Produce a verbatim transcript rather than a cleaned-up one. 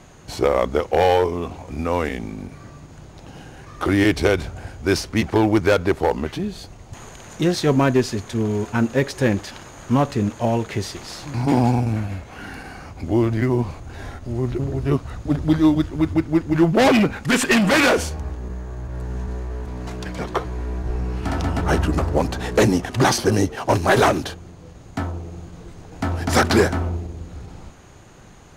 Uh, the all-knowing created these people with their deformities? Yes, Your Majesty, to an extent, not in all cases. Oh, would you, would, would you, would, would you, would, would, would, would you warn these invaders? Look, I do not want any blasphemy on my land. Is that clear?